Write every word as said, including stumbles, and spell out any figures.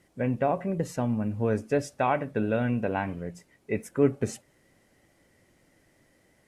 When talking to someone who has just started to learn the language, it's good to